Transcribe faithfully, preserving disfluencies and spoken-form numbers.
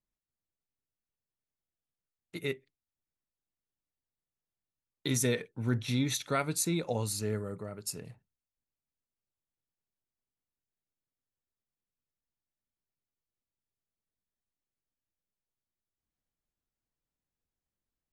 It is it reduced gravity or zero gravity?